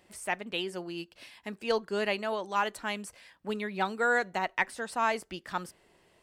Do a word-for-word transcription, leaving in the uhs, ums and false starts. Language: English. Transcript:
seven days a week and feel good. I know a lot of times when you're younger, that exercise becomes